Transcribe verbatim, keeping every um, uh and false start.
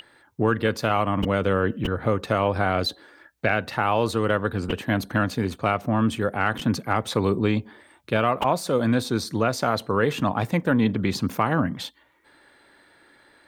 word gets out on whether your hotel has bad towels or whatever because of the transparency of these platforms, your actions absolutely get out. Also, and this is less aspirational, I think there need to be some firings.